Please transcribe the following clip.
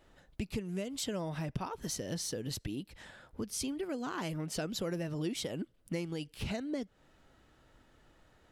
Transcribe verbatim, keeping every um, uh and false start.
The conventional hypothesis, so to speak, would seem to rely on some sort of evolution, namely chemi-